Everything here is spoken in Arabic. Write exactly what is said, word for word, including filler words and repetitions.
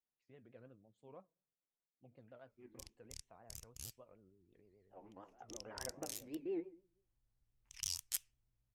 كتير بجانب المنصورة. ممكن بقى تروح تلف على شوارع بقى الحاجات بقى دي دي